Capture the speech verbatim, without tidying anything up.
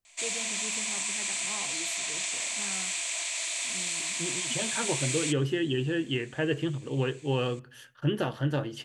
对电视机信号不太感冒，意思就是那嗯。以以前看过很多，有些有些也拍的挺好的。我我很早很早以前。